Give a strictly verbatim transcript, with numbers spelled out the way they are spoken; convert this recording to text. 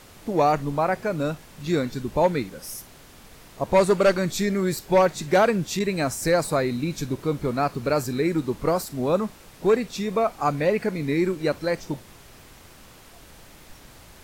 atuar no Maracanã diante do Palmeiras. Após o Bragantino e o Sport garantirem acesso à elite do Campeonato Brasileiro do próximo ano, Coritiba, América Mineiro e Atlético